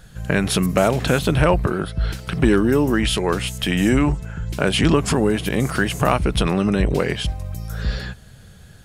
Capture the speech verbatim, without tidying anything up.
and some battle-tested helpers could be a real resource to you as you look for ways to increase profits and eliminate waste.